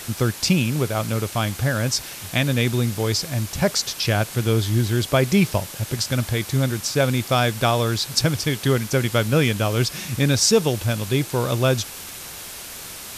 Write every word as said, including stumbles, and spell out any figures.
thirteen without notifying parents, and enabling voice and text chat for those users by default. Epic's going to pay two hundred seventy-five dollars, two hundred seventy-five million dollars in a civil penalty for alleged